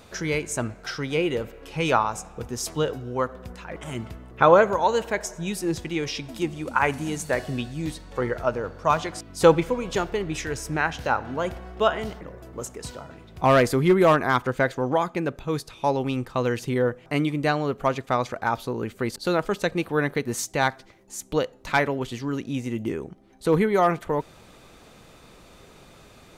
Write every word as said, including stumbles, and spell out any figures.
create some creative chaos with the split warp type end. However, all the effects used in this video should give you ideas that can be used for your other projects. So before we jump in, be sure to smash that like button. Let's get started. All right, so here we are in After Effects. We're rocking the post-Halloween colors here, and you can download the project files for absolutely free. So in our first technique, we're gonna create this stacked split title, which is really easy to do. So here we are in a tutorial.